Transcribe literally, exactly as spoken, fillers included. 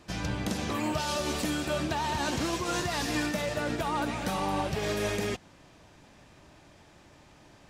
Woe to the man who would emulate a god.